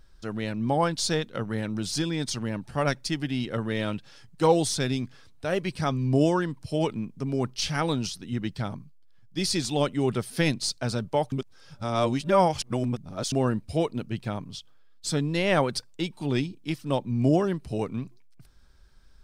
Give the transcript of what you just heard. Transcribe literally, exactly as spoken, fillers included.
around mindset, around resilience, around productivity, around goal setting, they become more important the more challenged that you become. This is like your defense as a boxer, uh, which no, the more important it becomes. So now it's equally, if not more important,